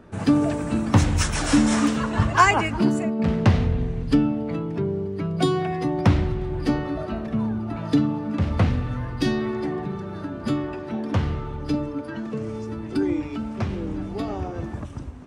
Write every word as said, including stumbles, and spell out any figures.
I didn't say.